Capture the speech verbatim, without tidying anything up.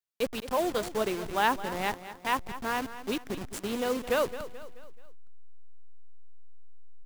If he told us what he was laughing at, half the time we couldn't see no joke.